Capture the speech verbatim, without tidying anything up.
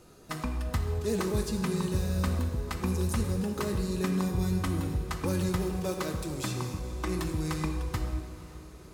Anyway.